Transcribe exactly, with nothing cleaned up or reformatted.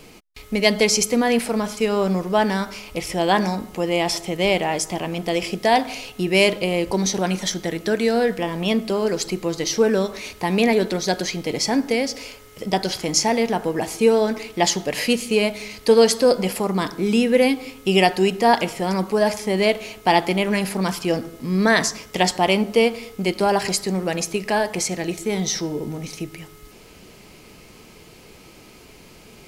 Mediante el Sistema de Información Urbana, el ciudadano puede acceder a esta herramienta digital y ver eh, cómo se organiza su territorio, el planeamiento, los tipos de suelo. También hay otros datos interesantes, datos censales, la población, la superficie. Todo esto de forma libre y gratuita el ciudadano puede acceder para tener una información más transparente de toda la gestión urbanística que se realice en su municipio.